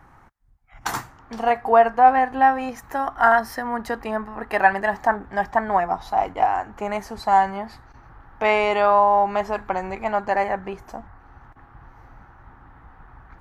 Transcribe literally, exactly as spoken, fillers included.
Recuerdo haberla visto hace mucho tiempo porque realmente no es tan, no es tan nueva, o sea, ya tiene sus años, pero me sorprende que no te la hayas visto.